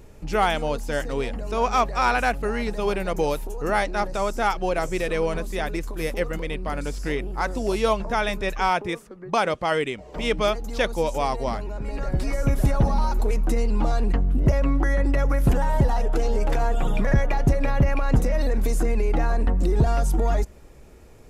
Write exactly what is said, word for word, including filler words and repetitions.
dry them out certain way. So we have all of that for reason we don't know about. Right after we talk about a video they want to see a display every minute on the screen. A two young talented artists bad up already. People, check out what one. Here if you walk with ten man, them brain they will fly like pelican. Murder ten of them and tell them fi send it on. The last boy.